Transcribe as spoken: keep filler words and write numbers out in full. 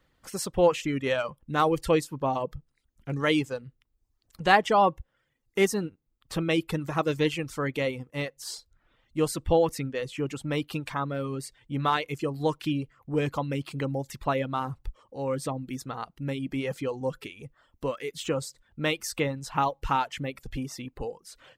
the support studio, now with Toys for Bob and Raven, their job isn't to make and have a vision for a game. It's, you're supporting this, you're just making camos. You might, if you're lucky, work on making a multiplayer map or a zombies map, maybe if you're lucky. But it's just make skins, help patch, make the P C ports.